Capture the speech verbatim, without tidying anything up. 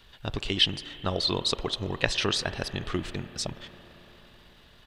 applications, and also supports more gestures and has been improved in some